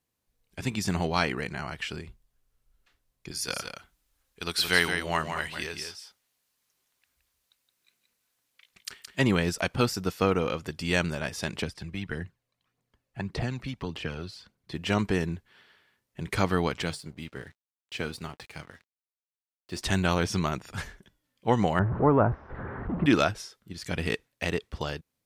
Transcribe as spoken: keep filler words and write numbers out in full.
I think he's in Hawaii right now, actually. Because uh, it looks, it looks very, very warm, warm where, where he is. is. Anyways, I posted the photo of the D M that I sent Justin Bieber, and ten people chose to jump in and cover what Justin Bieber chose not to cover. Just ten dollars a month, or more, or less. You can do less. You just got to hit edit pledge.